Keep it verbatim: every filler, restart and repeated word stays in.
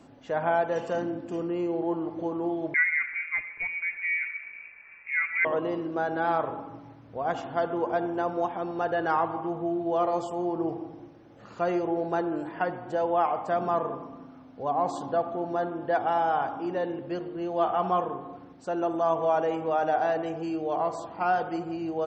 شهادة تنير القلوب للمنار، وأشهد أن محمدًا عبده ورسوله، خير من حج واعتمر، وأصدق من دعا إلى البر وأمر، صلى الله عليه وعلى آله وأصحابه